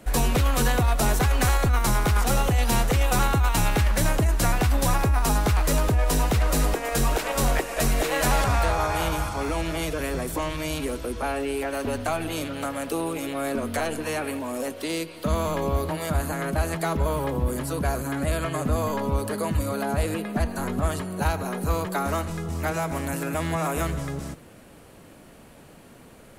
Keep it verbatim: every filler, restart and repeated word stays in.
Conmigo no te va a pasar nada, solo déjate llevar, déjate entrar a jugar. Te va a mí, follow me, tú eres like for me. Yo estoy para ligar, tú estás linda. Me tuvimos de los calces al ritmo de TikTok. Conmigo esa gata se escapó y en su casa nadie lo notó. Que conmigo la baby esta noche la pasó cabrón. Gata ponerse en modo avión.